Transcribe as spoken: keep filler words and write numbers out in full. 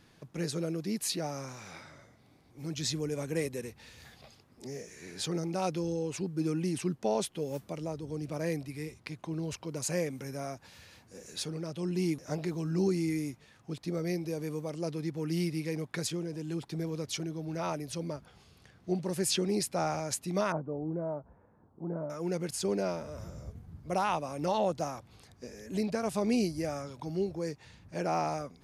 Ho preso la notizia, non ci si voleva credere. Eh, sono andato subito lì sul posto, ho parlato con i parenti che, che conosco da sempre, da, eh, sono nato lì, anche con lui ultimamente avevo parlato di politica in occasione delle ultime votazioni comunali, insomma un professionista stimato, una, una, una persona brava, nota, eh, l'intera famiglia comunque era